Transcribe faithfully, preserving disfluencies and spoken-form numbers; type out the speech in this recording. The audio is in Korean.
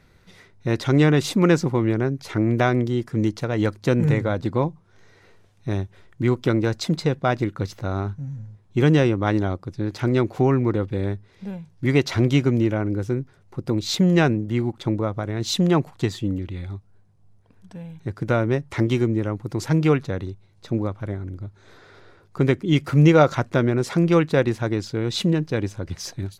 예, 작년에 신문에서 보면은 장단기 금리차가 역전돼 가지고 음. 예, 미국 경제가 침체에 빠질 것이다. 음. 이런 이야기가 많이 나왔거든요. 작년 구월 무렵에 네. 미국의 장기 금리라는 것은 보통 십 년 미국 정부가 발행한 십 년 국채 수익률이에요. 네. 예, 그다음에 단기 금리라는 보통 삼 개월짜리 정부가 발행하는 거. 그런데 이 금리가 같다면 삼 개월짜리 사겠어요? 십 년짜리 사겠어요?